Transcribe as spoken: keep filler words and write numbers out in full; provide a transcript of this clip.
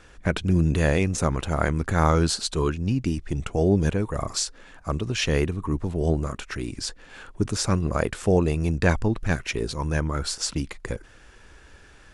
At noonday in summer-time the cows stood knee-deep in tall meadow grass under the shade of a group of walnut trees, with the sunlight falling in dappled patches on their mouse-sleek coats.